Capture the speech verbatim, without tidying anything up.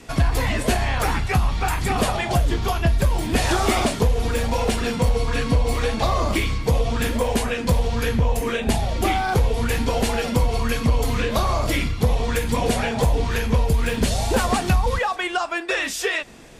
Hands down, back up, back up. Tell me what you gonna do now. Keep rolling, rolling, rolling, rolling. Uh. Keep rolling, rolling, rolling, rolling. Keep rolling, rolling, rolling, rolling. Uh. Keep rolling, rolling, rolling, rolling. Now I know y'all be loving this shit.